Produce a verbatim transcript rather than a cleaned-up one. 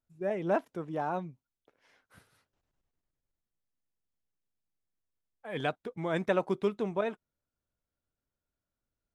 ازاي لابتوب يا عم؟ لابتوب، ما انت لو كنت قلت موبايل.